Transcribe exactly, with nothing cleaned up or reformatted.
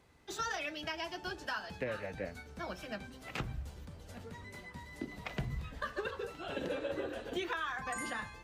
说的人名大家就都知道了，是吧？对对对。那我现在不知道。笛卡尔本山。